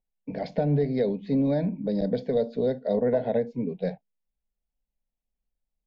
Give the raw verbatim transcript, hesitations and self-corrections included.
Gaztandegia utzi nuen, baina beste batzuek aurrera jarraitzen dute.